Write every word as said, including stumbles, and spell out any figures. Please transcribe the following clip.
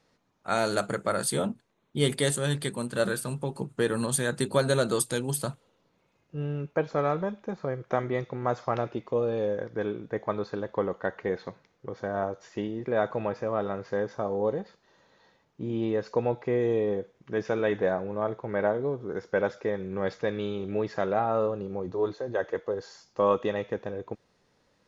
a la preparación y el queso es el que contrarresta un poco, pero no sé a ti cuál de las dos te gusta. Mm, personalmente soy también como más fanático de, del- de cuando se le coloca queso. O sea, sí le da como ese balance de sabores y es como que esa es la idea. Uno al comer algo esperas que no esté ni muy salado ni muy dulce, ya que pues todo tiene que tener como